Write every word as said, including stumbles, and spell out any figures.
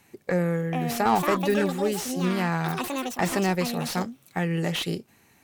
Euh, le sein, en fait, de nouveau, il s'est mis à, à s'énerver sur le sein, à le lâcher.